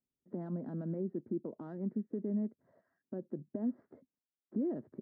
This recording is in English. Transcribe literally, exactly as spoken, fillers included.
family. I'm amazed that people are interested in it. But the best gift